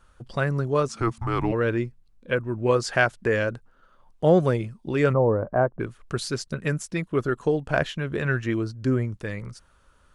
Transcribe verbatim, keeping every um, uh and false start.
plainly was half metal already. Edward was half dead. Only Leonora, active, persistent instinct with her cold passion of energy, was doing things.